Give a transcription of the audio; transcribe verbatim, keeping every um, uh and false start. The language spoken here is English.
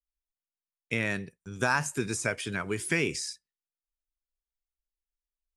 And that's the deception that we face.